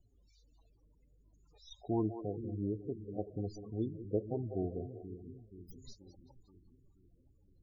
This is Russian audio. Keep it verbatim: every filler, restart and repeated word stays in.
Сколько ехать от Москвы до Тамбова?